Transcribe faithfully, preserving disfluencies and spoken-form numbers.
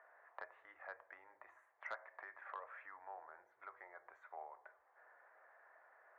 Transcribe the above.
that he had been distracted for a few moments looking at the sword.